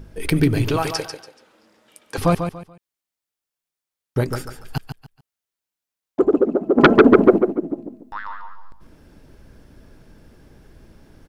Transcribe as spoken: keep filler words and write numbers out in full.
It can be made lighter. The five strength